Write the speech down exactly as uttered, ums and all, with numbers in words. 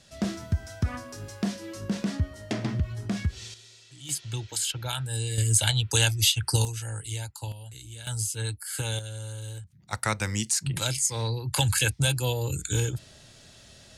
Lisp był postrzegany, zanim pojawił się Clojure, jako język e, akademicki, bardzo konkretnego e,